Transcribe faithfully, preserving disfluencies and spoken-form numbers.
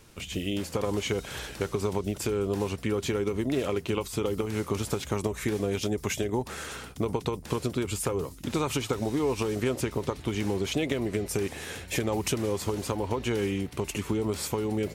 I staramy się jako zawodnicy, no może piloci rajdowi mniej, ale kierowcy rajdowi wykorzystać każdą chwilę na jeżdżenie po śniegu, no bo to procentuje przez cały rok. I to zawsze się tak mówiło, że im więcej kontaktu zimą ze śniegiem, im więcej się nauczymy o swoim samochodzie i podszlifujemy swoje umiejętności